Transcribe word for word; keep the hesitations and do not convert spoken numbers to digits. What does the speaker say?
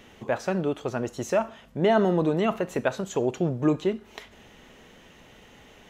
personnes, d'autres investisseurs, mais à un moment donné, en fait, ces personnes se retrouvent bloquées